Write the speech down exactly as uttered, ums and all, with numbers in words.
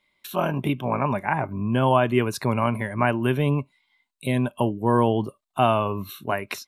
fun people. And I'm like, I have no idea what's going on here. Am I living in a world of like